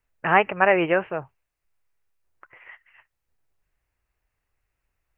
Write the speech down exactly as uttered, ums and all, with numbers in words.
Ay, qué maravilloso.